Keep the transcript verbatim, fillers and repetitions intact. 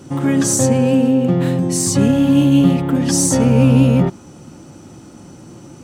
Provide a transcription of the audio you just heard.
Secrecy, secrecy.